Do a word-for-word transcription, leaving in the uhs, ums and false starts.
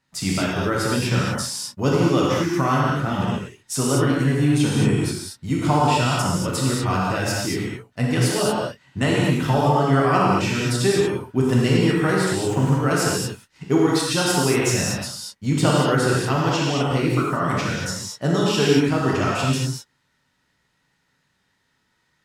To you by Progressive Insurance. Whether you love true crime or comedy, celebrity interviews or news, you call the shots on what's in your podcast queue. And guess what? Now you can call them on your auto insurance too, with the Name Your Price tool from Progressive. It works just the way it sounds. You tell Progressive how much you want to pay for car insurance, and they'll show you coverage options